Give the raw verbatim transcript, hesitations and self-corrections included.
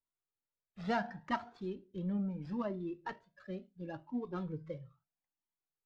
Jacques Cartier est nommé joaillier attitré de la cour d'Angleterre.